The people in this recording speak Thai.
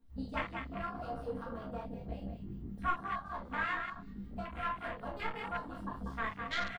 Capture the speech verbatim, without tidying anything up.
อีกอย่างที่เราเองคือทำไมแกถึงไม่เข้าข้อก่อนหน้าแกทำเหมือนว่าแกเป็นคนที่สำคัญนะ